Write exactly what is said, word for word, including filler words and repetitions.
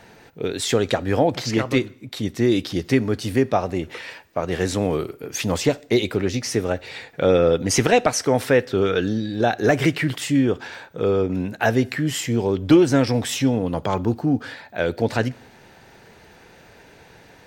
euh, sur les carburants qui étaient, qui, étaient, qui étaient motivés par des, par des raisons euh, financières et écologiques, c'est vrai. Euh, mais c'est vrai parce qu'en fait, euh, la, l'agriculture euh, a vécu sur deux injonctions, on en parle beaucoup, euh, contradictoires.